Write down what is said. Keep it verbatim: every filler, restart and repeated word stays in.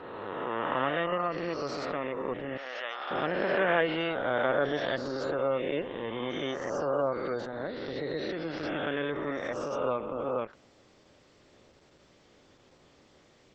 हमारे अगर प्रोसेस का अनेक कठिन অনেক ক্ষেত্রে হয় যে ডাটাবেস অ্যাক্সেস করা হবে রিমোটলি অ্যাক্সেস করা প্রয়োজন হয় সেক্ষেত্রে কিন্তু প্যানেলে ফুল অ্যাক্সেস করা